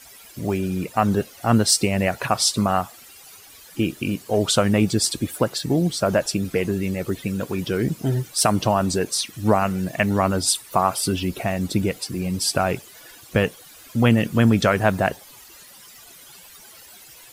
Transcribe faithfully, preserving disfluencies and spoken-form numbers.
we under, understand our customer. It, it also needs us to be flexible, so that's embedded in everything that we do. Mm-hmm. Sometimes it's run and run as fast as you can to get to the end state. But when it when we don't have that